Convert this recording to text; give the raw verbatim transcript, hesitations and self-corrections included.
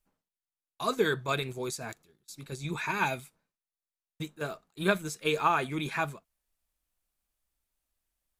other budding voice actors, because you have the, the you have this A I, you already have